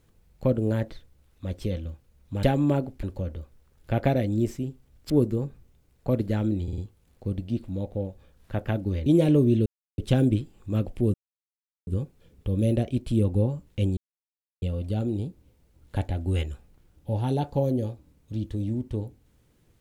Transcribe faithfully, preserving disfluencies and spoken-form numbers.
kod ng'at machielo. Cham mag kodo kaka ranyisi puodho kod jamni kod gik moko kaka gwel. Inyalo wilo chambi mag puodho to omenda itiyogo e nyiewo jamni kata gweno. Ohala konyo rito yuto